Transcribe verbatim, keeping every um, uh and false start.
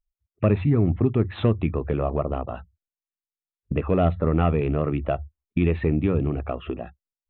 Parecía un fruto exótico que lo aguardaba. Dejó la astronave en órbita y descendió en una cápsula.